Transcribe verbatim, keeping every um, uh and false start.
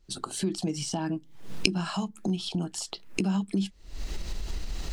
so gefühlsmäßig sagen, überhaupt nicht nutzt, überhaupt nicht